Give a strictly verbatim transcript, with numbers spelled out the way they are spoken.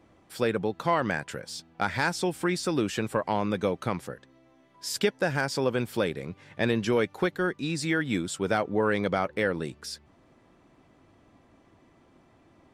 Inflatable car mattress, a hassle-free solution for on-the-go comfort. Skip the hassle of inflating and enjoy quicker, easier use without worrying about air leaks.